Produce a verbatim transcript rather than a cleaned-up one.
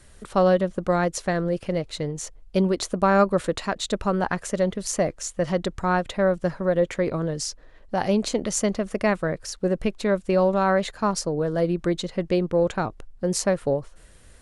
followed of the bride's family connections, in which the biographer touched upon the accident of sex that had deprived her of the hereditary honours, the ancient descent of the Gavericks, with a picture of the old Irish castle where Lady Bridget had been brought up, and so forth.